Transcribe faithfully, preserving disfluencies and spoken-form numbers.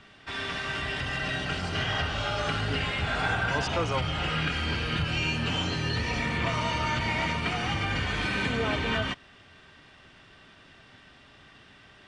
Nosso casal.